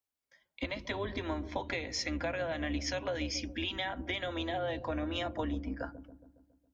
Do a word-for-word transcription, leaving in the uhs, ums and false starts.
En este último enfoque se encarga de analizar la disciplina denominada economía política.